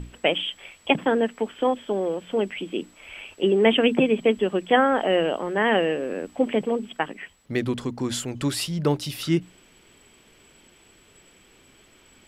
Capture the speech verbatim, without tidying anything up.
pêche. quatre-vingt-neuf pour cent sont, sont épuisés. Et une majorité d'espèces de requins euh, en a euh, complètement disparu. Mais d'autres causes sont aussi identifiées.